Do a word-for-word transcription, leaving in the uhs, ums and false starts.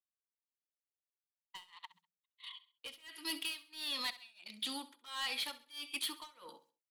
এছাড়া তুমি কি এমনি মানে জুট বা এসব দিয়ে কিছু করো?